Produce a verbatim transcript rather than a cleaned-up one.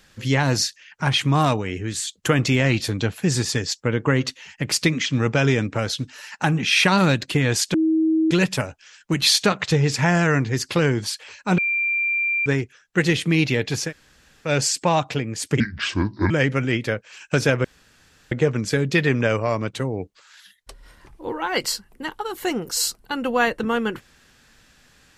Yaz Ashmawi, who's twenty-eight and a physicist, but a great Extinction Rebellion person, and showered Keir Starmer glitter, which stuck to his hair and his clothes. And the British media to say the first sparkling speech the Labour leader has ever given, so it did him no harm at all. All right. Now, other things underway at the moment.